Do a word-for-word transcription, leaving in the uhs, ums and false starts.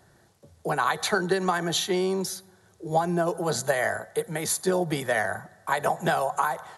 When I turned in my machines, OneNote was there. It may still be there. I don't know. I